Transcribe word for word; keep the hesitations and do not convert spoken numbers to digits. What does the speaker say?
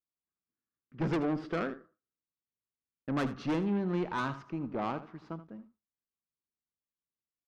Because it won't start? Am I genuinely asking God for something?